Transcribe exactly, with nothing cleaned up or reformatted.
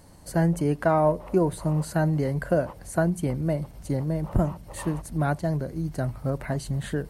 三节高又生三连客，三姐妹姐妹碰是麻将的一种和牌形式。